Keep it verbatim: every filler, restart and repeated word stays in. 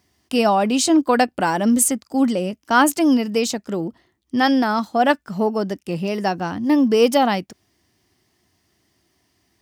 ಕ್ಕೆ ಆಡಿಷನ್ ಕೊಡಕ್ ಪ್ರಾರಂಭಿಸಿದ್ ಕೂಡ್ಲೇ ಕಾಸ್ಟಿಂಗ್ ನಿರ್ದೇಶಕ್ರು ನನ್ನ ಹೊರಗ್ ಹೋಗೋದಕ್ಕೆ ಹೇಳ್ದಾಗ ನಂಗ್ ಬೇಜಾರಾಯ್ತು.